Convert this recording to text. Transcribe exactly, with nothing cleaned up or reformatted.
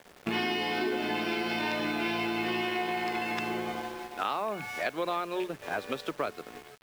Now, Edward Arnold as Mister President.